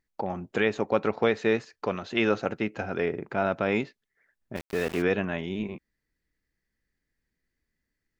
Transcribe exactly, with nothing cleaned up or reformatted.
con tres o cuatro jueces conocidos, artistas de cada país, este, deliberen ahí